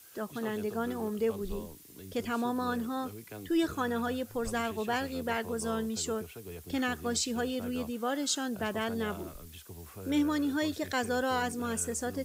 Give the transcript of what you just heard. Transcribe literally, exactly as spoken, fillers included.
داکنندگان عمده بودیم که تمام آنها توی خانه‌های پرزرق و برقی برگزار می‌شد که نقاشی‌های روی دیوارشان بدل نبود. مهمانی‌هایی که غذا را از مؤسسات